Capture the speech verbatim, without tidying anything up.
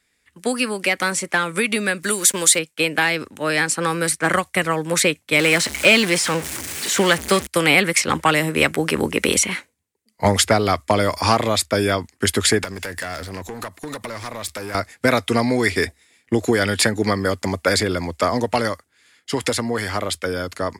Boogie-woogia tanssitaan rhythm and blues-musiikkiin tai voidaan sanoa myös, että rock'n'roll-musiikki. Eli jos Elvis on sulle tuttu, niin Elviksillä on paljon hyviä boogie-woogie-biisejä. Onko tällä paljon harrastajia? Pystyykö siitä mitenkään sanoa, kuinka, kuinka paljon harrastajia verrattuna muihin? Lukuja nyt sen kummemmin ottamatta esille, mutta onko paljon suhteessa muihin harrastajia, jotka